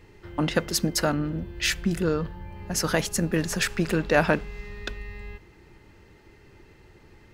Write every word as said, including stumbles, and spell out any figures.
Und ich habe das mit so einem Spiegel, also rechts im Bild ist ein Spiegel, der halt